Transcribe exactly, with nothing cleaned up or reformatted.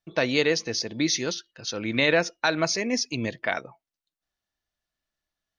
talleres de servicios, gasolineras, almacenes y mercado.